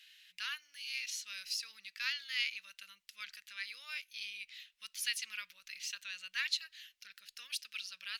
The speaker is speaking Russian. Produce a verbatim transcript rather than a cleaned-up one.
данные, свое все уникальное, и вот оно только твое, и вот с этим и работай. Вся твоя задача только в том, чтобы разобраться